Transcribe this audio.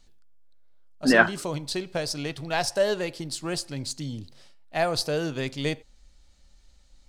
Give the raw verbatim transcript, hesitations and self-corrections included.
Og så ja. lige få hende tilpasset lidt. Hun er stadigvæk, hendes wrestling-stil er jo stadigvæk lidt